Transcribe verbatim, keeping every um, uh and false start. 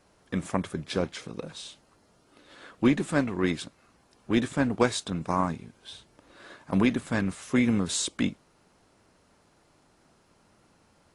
in front of a judge for this. We defend reason, we defend Western values, and we defend freedom of speech.